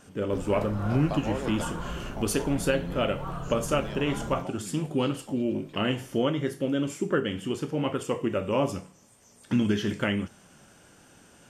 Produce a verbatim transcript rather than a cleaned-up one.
tela zoada muito difícil. Você consegue, cara, passar três, quatro, cinco anos com o iPhone respondendo super bem. Se você for uma pessoa cuidadosa, não deixa ele cair no